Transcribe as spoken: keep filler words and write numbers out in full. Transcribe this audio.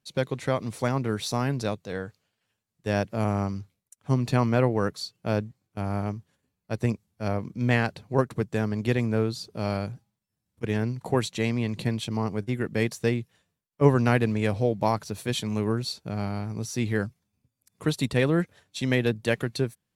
speckled trout and flounder signs out there that um, Hometown Metalworks, uh, um, I think uh, Matt worked with them in getting those uh, put in. Of course, Jamie and Ken Chamont with Egret Baits, they overnighted me a whole box of fishing lures. Uh, let's see here. Christy Taylor, she made a decorative